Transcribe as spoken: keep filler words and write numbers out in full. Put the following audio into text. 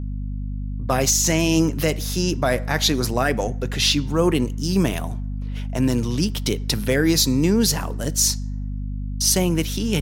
by saying that he, by actually it was libel, because she wrote an email and then leaked it to various news outlets saying that he had